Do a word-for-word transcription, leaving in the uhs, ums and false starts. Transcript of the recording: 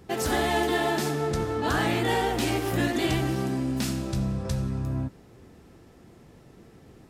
Tränen weine ich für dich.